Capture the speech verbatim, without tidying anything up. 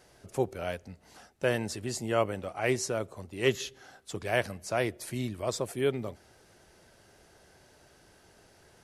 vorbereiten. Denn Sie wissen ja, wenn der Isaac und die Edge zur gleichen Zeit viel Wasser führen, dann